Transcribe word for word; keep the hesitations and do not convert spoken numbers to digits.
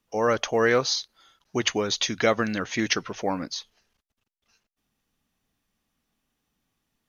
oratorios, which was to govern their future performance.